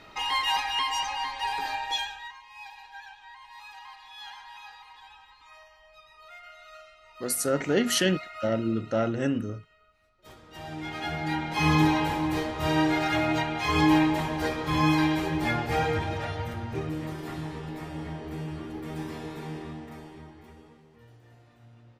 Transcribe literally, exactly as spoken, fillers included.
بس هتلاقيه في شنك بتاع ال... بتاع الهند ده.